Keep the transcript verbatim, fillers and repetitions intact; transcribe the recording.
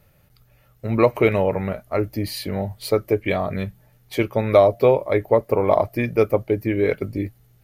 Un blocco enorme, altissimo, sette piani, circondato ai quattro lati da tappeti verdi.